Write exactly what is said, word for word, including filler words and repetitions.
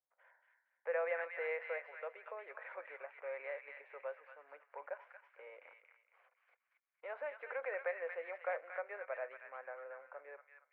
Pero obviamente eso es utópico, yo creo que las probabilidades de que eso pase son muy pocas. Eh, y no sé, yo creo que depende, sería un, ca un cambio de paradigma, la verdad, un cambio de